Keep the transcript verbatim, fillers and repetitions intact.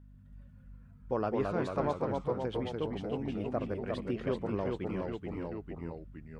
Polavieja estaba por entonces visto como un militar de prestigio por la opinión.